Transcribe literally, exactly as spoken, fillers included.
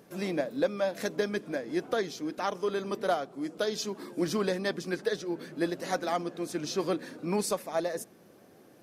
لينا لما خدمتنا يطيشوا ويتعرضوا للمتراك ويطيشوا ونجوا لهنا باش نلتجئوا للاتحاد العام التونسي للشغل نوصف على أس...